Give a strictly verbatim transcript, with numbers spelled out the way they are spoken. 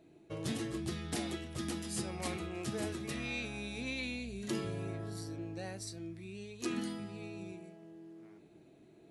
Someone who believes, and that's me.